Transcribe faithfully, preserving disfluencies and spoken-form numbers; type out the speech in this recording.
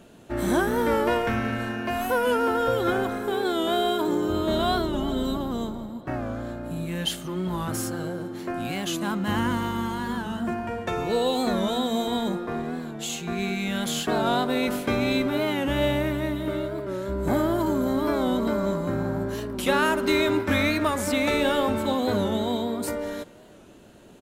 Ești frumoasă, ești a mea, oh, oh, și așa vei fi mereu, oh, oh, chiar din prima zi am fost